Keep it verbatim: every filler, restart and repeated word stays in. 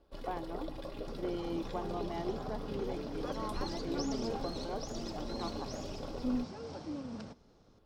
¿no? De cuando me ha dicho así de que no, como que yo tengo el control, me enoja.